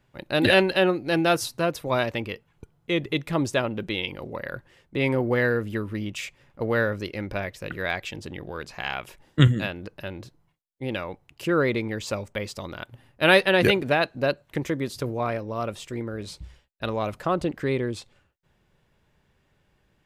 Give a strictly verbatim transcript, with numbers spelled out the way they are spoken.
Right. And, yeah. and and and that's that's why I think it, it it comes down to being aware, being aware of your reach, aware of the impact that your actions and your words have, mm-hmm. and and you know, curating yourself based on that. And I and I yep. think that that contributes to why a lot of streamers and a lot of content creators